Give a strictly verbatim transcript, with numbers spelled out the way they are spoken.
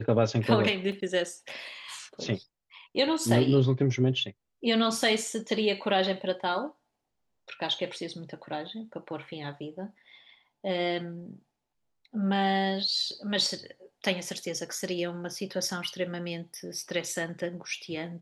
acabassem com alguém lhe fizesse. Pois. Sim. Eu não sei. Nos últimos momentos, sim. Eu não sei se teria coragem para tal, porque acho que é preciso muita coragem para pôr fim à vida. Um, mas, mas tenho a certeza que seria uma situação extremamente estressante, angustiante